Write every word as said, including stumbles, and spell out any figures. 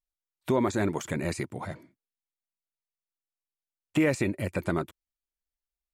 Tuomas Enbusken esipuhe. Tiesin, että tämä